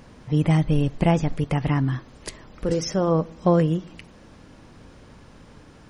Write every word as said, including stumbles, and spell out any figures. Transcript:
vida de Prajapita Brahma. Por eso hoy